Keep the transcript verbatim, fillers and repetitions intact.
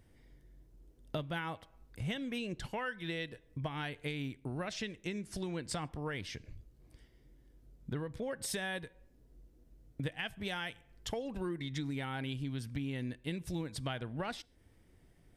about him being targeted by a Russian influence operation. The report said the F B I told Rudy Giuliani he was being influenced by the Russian